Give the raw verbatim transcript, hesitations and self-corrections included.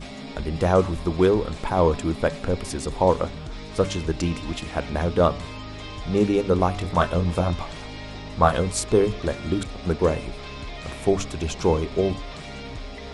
and endowed with the will and power to effect purposes of horror, such as the deed which it had now done, merely in the light of my own vampire, my own spirit let loose from the grave, and forced to destroy all